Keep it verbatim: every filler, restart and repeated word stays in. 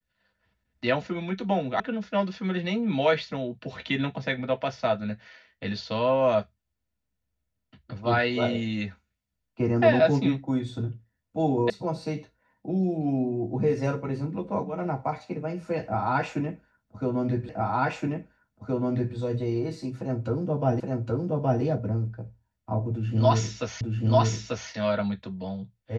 E é um filme muito bom. Acho que no final do filme eles nem mostram o porquê ele não consegue mudar o passado, né? Ele só Ele vai vai. querendo ou É, não convive assim. com isso, né? Pô, esse conceito. O, o ReZero, por exemplo, eu tô agora na parte que ele vai enfrentar. Acho, né? Porque o nome do, epi- acho, né? Porque o nome do episódio é esse, enfrentando a baleia, enfrentando a baleia branca. Algo do gênero. Nossa, Do gênero. nossa senhora, muito bom.